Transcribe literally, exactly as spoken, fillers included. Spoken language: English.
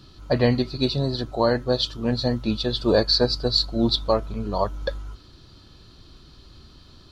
Identification is required by students and teachers to access the school's parking lot.